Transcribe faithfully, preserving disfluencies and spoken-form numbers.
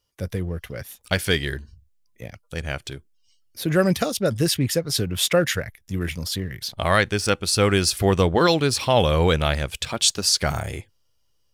that they worked with. I figured. Yeah. They'd have to. So, Jarman, tell us about this week's episode of Star Trek, the original series. All right, this episode is For the World is Hollow, and I Have Touched the Sky.